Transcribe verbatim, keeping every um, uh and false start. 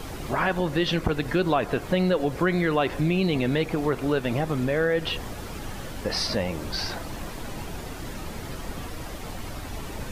Rival vision for the good life, the thing that will bring your life meaning and make it worth living. Have a marriage that sings.